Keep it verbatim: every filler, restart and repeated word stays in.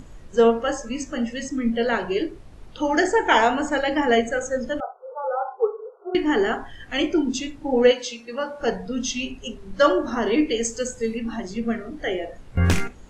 जवळपास वीस पंचवीस मिनिटं लागेल. थोडासा काळा मसाला घालायचा असेल तर घाला आणि तुमची कोहळ्याची किंवा कद्दूची एकदम भारी टेस्ट असलेली भाजी बनवून तयार आहे.